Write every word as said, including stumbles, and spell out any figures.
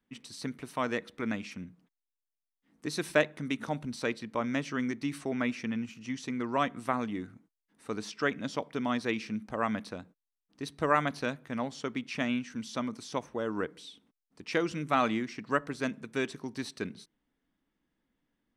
to simplify the explanation. This effect can be compensated by measuring the deformation and introducing the right value for the straightness optimization parameter. This parameter can also be changed from some of the software R I Ps. The chosen value should represent the vertical distance.